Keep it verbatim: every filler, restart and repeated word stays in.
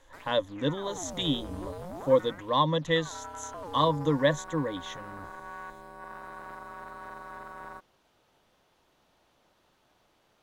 have little esteem for the dramatists of the Restoration.